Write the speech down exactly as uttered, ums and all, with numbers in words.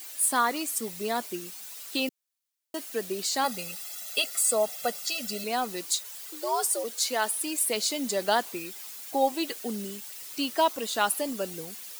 ਸਾਰੇ ਸੂਬਿਆਂ ਤੇ ਕੇਂਦਰ ਪ੍ਰਦੇਸ਼ਾਂ ਦੇ ਇੱਕ ਸੌ ਪੱਚੀ ਜ਼ਿਲ੍ਹਿਆਂ ਵਿੱਚ ਦੋ ਸੌ ਛਿਆਸੀ ਸੈਸ਼ਨ ਜਗ੍ਹਾ ਤੇ ਕੋਵਿਡ ਉੱਨੀ ਟੀਕਾ ਪ੍ਰਸ਼ਾਸਨ ਵੱਲੋਂ